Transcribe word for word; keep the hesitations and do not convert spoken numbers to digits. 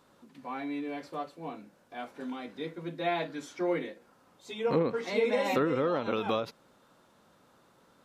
buying me a new Xbox One after my dick of a dad destroyed it. So you don't Ooh. appreciate it? Threw her under the bus.